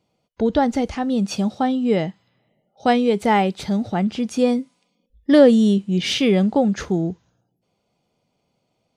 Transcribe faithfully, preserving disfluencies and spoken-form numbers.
不断在他面前欢悦，欢悦在尘寰之间，乐意与世人共处。